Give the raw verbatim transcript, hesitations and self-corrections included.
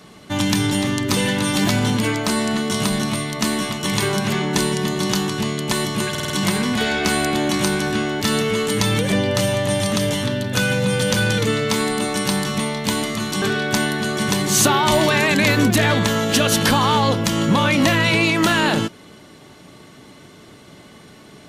Just call my name.